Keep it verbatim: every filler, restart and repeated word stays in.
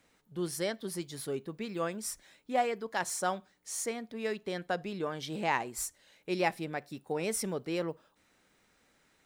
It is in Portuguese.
duzentos e dezoito bilhões, e a educação, cento e oitenta bilhões de reais. Ele afirma que, com esse modelo,